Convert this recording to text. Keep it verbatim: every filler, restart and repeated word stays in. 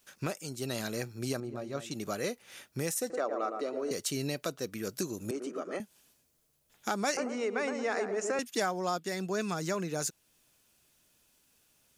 မအင်ဂျင်နိုင်ကလည်းမီယာမီမှာရောက်ရှိနေပါတယ်မဲဆက်ကြဝလာပြန်ပွဲရဲ့အခြေအနေနဲ့ပတ်သက်ပြီးတော့သူ့ကိုမေးကြည့်ပါမယ်ဟာမအင်ဂျင်မအင်ဂျင်အဲ့မဲဆက်ကြဝလာပြန်ပွဲမှာရောက်နေတာ